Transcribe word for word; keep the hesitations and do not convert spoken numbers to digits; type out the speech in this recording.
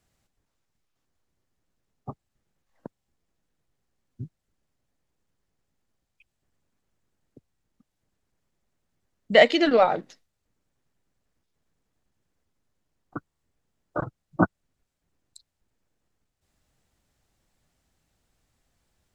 ده اكيد الوعد.